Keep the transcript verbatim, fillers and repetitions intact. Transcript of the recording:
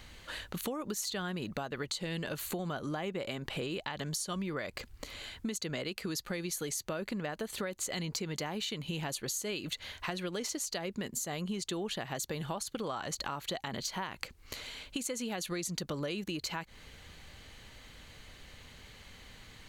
before it was stymied by the return of former Labor M P Adam Somyurek. Mister Medic, who has previously spoken about the threats and intimidation he has received, has released a statement saying his daughter has been hospitalised after an attack. He says he has reason to believe the attack